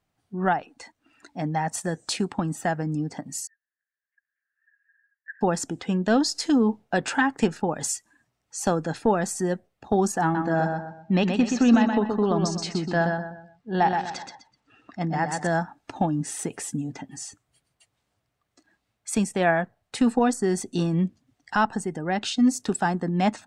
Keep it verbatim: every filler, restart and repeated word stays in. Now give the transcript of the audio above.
Right. And that's the two point seven newtons. Force between those two, attractive force. So the force pulls on the negative three microcoulombs to the left. And that's the zero point six newtons. Since there are two forces in opposite directions, to find the net